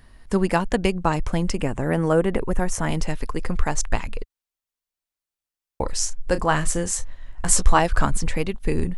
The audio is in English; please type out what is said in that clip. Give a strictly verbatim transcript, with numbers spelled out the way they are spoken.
though we got the big biplane together and loaded it with our scientifically compressed baggage. Of course, the glasses, a supply of concentrated food,